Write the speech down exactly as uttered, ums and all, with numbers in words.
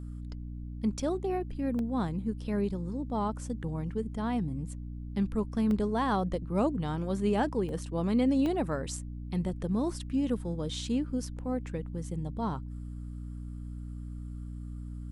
until there appeared one who carried a little box adorned with diamonds, and proclaimed aloud that Grognon was the ugliest woman in the universe, and that the most beautiful was she whose portrait was in the box.